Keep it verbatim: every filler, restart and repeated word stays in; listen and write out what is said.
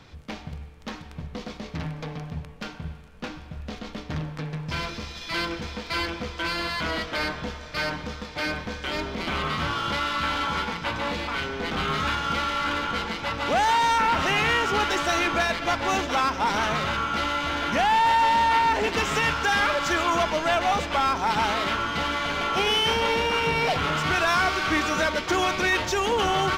Was lying. Yeah, he could sit down and chew up a railroad spine. Mm, spit out the pieces after two or three chews.